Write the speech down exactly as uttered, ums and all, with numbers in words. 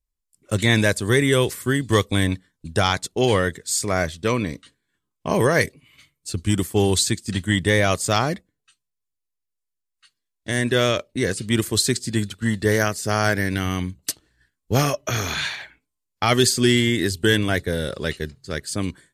Again, that's radio free brooklyn dot org slash donate. All right. It's a beautiful sixty degree day outside. And, uh, yeah, it's a beautiful sixty degree day outside. And, um, well, uh, obviously it's been like a, like a, like some